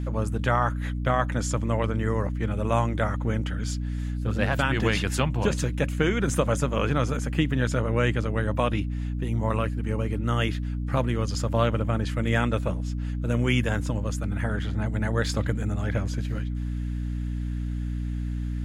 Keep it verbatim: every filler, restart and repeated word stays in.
It was the dark darkness of Northern Europe, you know, the long dark winters. So they had to be awake at some point. Just to get food and stuff, I suppose. You know, so, so keeping yourself awake as it were, your body being more likely to be awake at night probably was a survival advantage for Neanderthals. But then we then, some of us then inherited, and now we're stuck in the night owl situation.